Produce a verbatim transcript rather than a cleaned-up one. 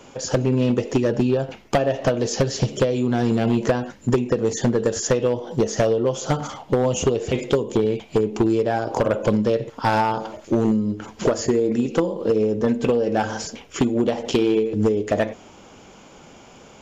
esa línea investigativa para establecer si es que hay una dinámica de intervención de terceros, ya sea dolosa o en su defecto que eh, pudiera corresponder a un cuasi delito eh, dentro de las figuras que de carácter